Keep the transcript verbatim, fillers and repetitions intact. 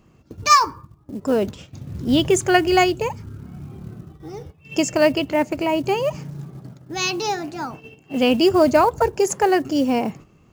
Good. ये किस colour की लाइट है? हुँ? किस कलर की ट्रैफिक लाइट है ये? रेडी हो जाओ। रेडी हो जाओ, पर किस कलर की है?